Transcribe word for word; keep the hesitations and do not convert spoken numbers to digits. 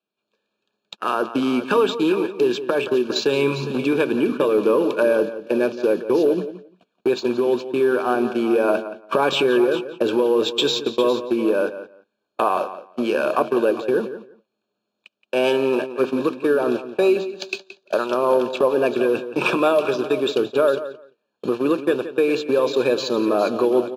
Uh, the color scheme is practically the same. We do have a new color though, uh, and that's uh, gold. We have some golds here on the uh, crotch area, as well as just above the uh, uh, the uh, upper legs here. And if we look here on the face, I don't know, it's probably not going to come out because the figure's so dark. But if we look here on the face, we also have some uh, gold